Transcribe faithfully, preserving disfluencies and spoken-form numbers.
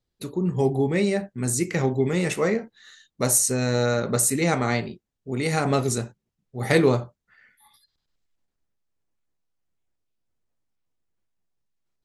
تكون هجومية، مزيكا هجومية شوية، بس آه، بس ليها معاني وليها مغزى وحلوة.